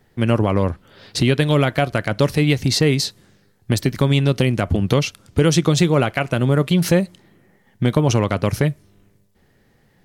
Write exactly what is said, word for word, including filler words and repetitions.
menor valor. Si yo tengo la carta catorce y dieciséis, me estoy comiendo treinta puntos. Pero si consigo la carta número quince, me como solo catorce.